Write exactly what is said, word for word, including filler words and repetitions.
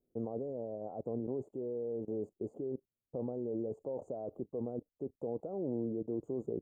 Je me demandais, euh, à ton niveau, est-ce que je- est-ce que pas mal le, le sport, ça occupe pas mal tout ton temps ou il y a d'autres choses euh,